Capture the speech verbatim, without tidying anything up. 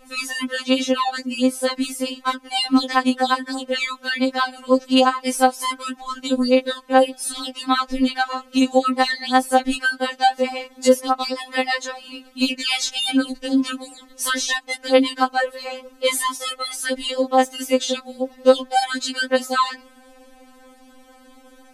सभी से अपने मताधिकार का प्रयोग करने का अनुरोध किया। इस अवसर पर बोलते हुए डॉक्टर स्वाति माथुर ने कहा कि वोट डालना सभी का कर्तव्य है, जिसका पालन करना चाहिए। ये देश के लोकतंत्र को सशक्त करने का पर्व है। इस अवसर पर सभी उपस्थित शिक्षकों, डॉक्टर रुचिका प्रसाद,